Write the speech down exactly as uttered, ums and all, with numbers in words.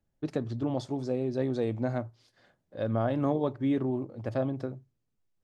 البيت كانت بتديله مصروف زي زيه زي ابنها، آه، مع ان هو كبير وانت فاهم انت.